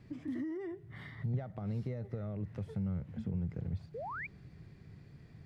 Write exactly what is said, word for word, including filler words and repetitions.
Japanin kierto on ollut tossa noin suunnitelmissa.